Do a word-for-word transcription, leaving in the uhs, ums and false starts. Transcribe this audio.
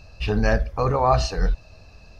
Jeanette Odoacer